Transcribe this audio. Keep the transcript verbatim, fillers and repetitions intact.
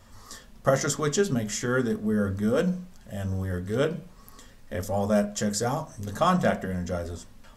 Pressure switches, make sure that we are good, and we are good. If all that checks out, the contactor energizes.